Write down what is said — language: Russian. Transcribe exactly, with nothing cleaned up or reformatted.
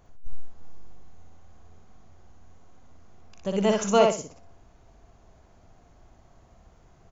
тогда хватит